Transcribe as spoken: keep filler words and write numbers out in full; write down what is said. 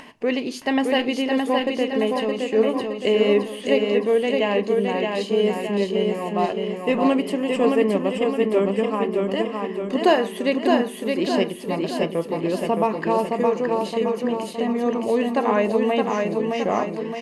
Böyle işte mesela biriyle işte sohbet etmeye çalışıyorum. Ee, sürekli böyle gerginler, bir şeye sinirleniyorlar ve bunu bir türlü çözemiyorlar. Çözemiyorlar halinde. Bu da sürekli da sürekli işe gitmeye sebep oluyor. Sabah kalkıyorum, işe gitmek istemiyorum. O yüzden ayrılmayı düşünüyorum şu an.